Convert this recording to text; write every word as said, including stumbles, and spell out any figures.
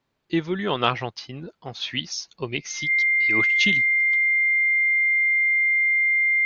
Évolue en Argentine, en Suisse, au Mexique et au Chili.